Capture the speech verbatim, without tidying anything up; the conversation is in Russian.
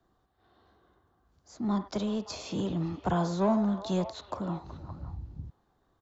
смотреть фильм про зону детскую